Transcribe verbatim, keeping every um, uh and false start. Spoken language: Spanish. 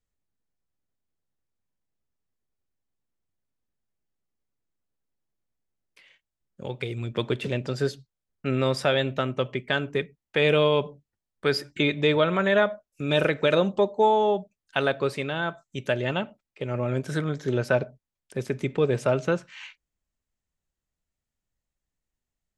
Ok, muy poco chile, entonces no saben tanto a picante, pero pues y de igual manera me recuerda un poco a la cocina italiana, que normalmente suelen utilizar este tipo de salsas.